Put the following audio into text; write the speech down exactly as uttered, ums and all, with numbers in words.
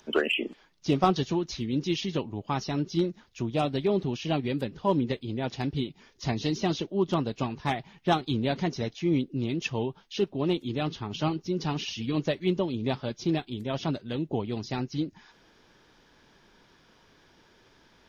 遵循。检方指出，起云剂是一种乳化香精，主要的用途是让原本透明的饮料产品产生像是雾状的状态，让饮料看起来均匀粘稠，是国内饮料厂商经常使用在运动饮料和清凉饮料上的冷果用香精。